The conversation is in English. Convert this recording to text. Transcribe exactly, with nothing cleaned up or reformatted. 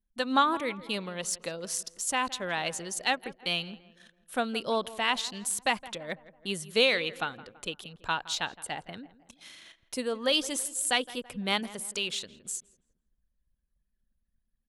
The modern humorous ghost satirizes everything from the old-fashioned specter, he's very fond of taking pot shots at him, to the latest psychic manifestations.